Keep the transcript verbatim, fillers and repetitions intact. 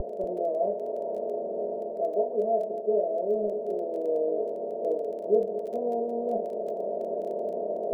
And what we have today is Gibson